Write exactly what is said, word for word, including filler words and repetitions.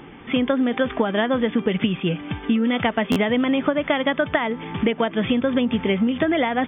doscientos metros cuadrados de superficie y una capacidad de manejo de carga total de cuatrocientos veintitrés mil toneladas